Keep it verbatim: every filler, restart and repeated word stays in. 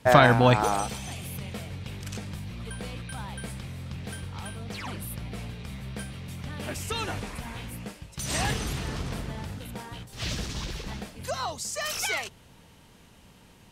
Fireboy. Uh, Go, Sensei!